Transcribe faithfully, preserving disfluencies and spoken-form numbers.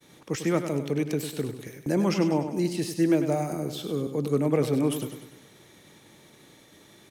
poštivati autoritet struke. Ne možemo ići s time da odgojno-obrazovne ustanove